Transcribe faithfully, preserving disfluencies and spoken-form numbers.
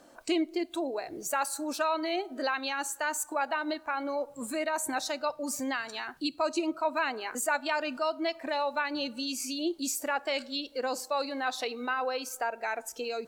Tym tytułem zasłużony dla miasta składamy panu wyraz naszego uznania i podziękowania za wiarygodne kreowanie wizji i strategii rozwoju naszej małej stargardzkiej ojczyzny.